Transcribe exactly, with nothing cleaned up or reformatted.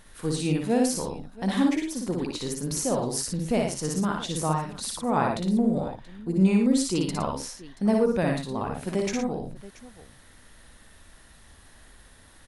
was universal, and hundreds of the witches themselves confessed as much as I have described and more, with numerous details, and they were burnt alive for their trouble.